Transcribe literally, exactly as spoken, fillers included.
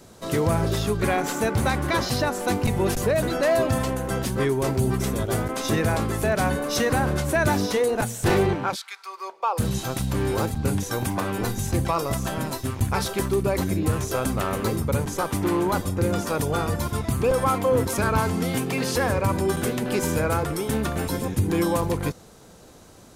Que eu acho graça é da cachaça que você me deu. Meu amor, será, cheira, será, cheira, será, cheira, sei. Acho que tudo balança, tua dança é um balance, balança. Acho que tudo é criança na lembrança, tua trança no ar. Meu amor, será de mim, que cheira, amor, que será de mim? Meu amor, que